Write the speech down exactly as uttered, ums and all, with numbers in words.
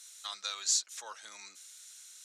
on those for whom